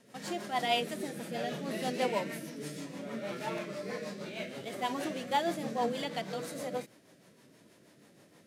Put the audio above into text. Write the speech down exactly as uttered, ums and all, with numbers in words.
Para esta sensacional función de Vox. Estamos ubicados en Coahuila catorce cero.